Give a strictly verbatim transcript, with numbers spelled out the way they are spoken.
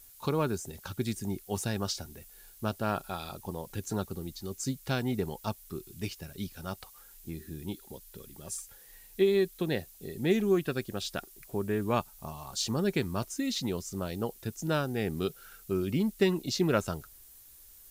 これはですね、確実に抑えましたんで、またこの哲学の道のツイッターにでもアップできたらいいかなというふうに思っております。えー、っとね、メールをいただきました。これは島根県松江市にお住まいの鉄ナーネーム、林天石村さん